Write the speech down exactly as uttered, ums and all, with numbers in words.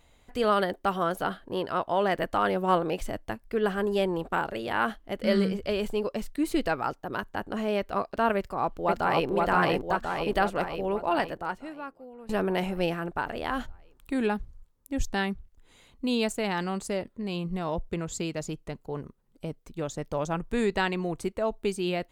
tilanne tahansa, niin oletetaan jo valmiiksi, että kyllähän Jenni pärjää. Että mm. ei, ei edes, niinku, edes kysytä välttämättä, että no hei, et, tarvitko apua, tai, apua mitä, tai, apua, tai mitä sulle tai, kuuluu. Tai, oletetaan, että hyvä kuuluu. Se menee hyvin ja hän pärjää. Kyllä, just näin. Niin, ja sehän on se, niin ne on oppinut siitä sitten, kun et jos et ole saanut pyytää, niin muut sitten oppii siihen, että